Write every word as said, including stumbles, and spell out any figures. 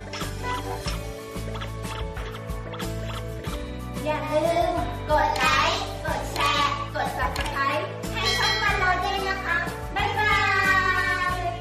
อย่าลืมกดไลค์กดแชร์กด ซับสไครบ์ ให้ช่องวันเราด้วยนะคะบ๊ายบาย